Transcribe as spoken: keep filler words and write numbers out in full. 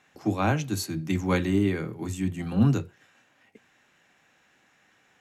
courage de se dévoiler, heu, aux yeux du monde